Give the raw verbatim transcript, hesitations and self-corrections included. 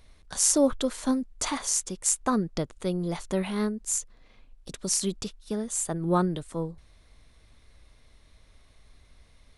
A sort of fantastic, stunted thing left her hands. It was ridiculous and wonderful.